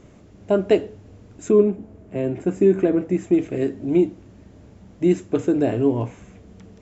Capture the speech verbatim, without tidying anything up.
Tan Teck Soon and Cecil Clementi Smith has meet this person that I know of